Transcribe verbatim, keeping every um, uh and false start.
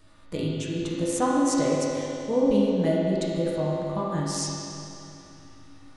The entry to the southern states will be mainly to their foreign commerce.